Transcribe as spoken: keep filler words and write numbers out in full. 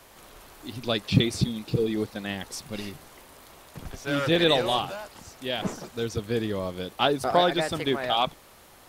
he'd like chase you and kill you with an axe, but he he did it a lot. Yes, there's a video of it. I, it's probably right, just some dude my, cop.